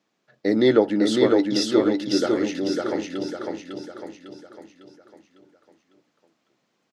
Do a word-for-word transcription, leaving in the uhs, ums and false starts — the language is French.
est né lors d'une soirée historique de la région de la région de la région de la région.